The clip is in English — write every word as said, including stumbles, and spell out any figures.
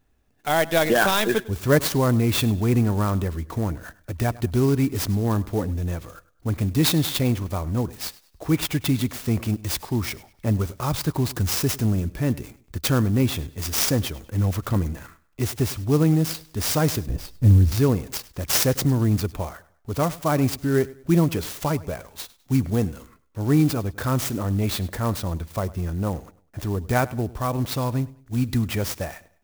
All right, Doug, it's yeah, time for... With threats to our nation waiting around every corner, adaptability is more important than ever. When conditions change without notice, quick strategic thinking is crucial. And with obstacles consistently impending, determination is essential in overcoming them. It's this willingness, decisiveness, and resilience that sets Marines apart. With our fighting spirit, we don't just fight battles, we win them. Marines are the constant our nation counts on to fight the unknown. And through adaptable problem solving, we do just that.